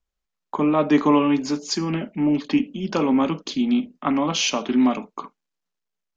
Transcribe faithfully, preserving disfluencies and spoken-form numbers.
Con la decolonizzazione molti italo-marocchini hanno lasciato il Marocco.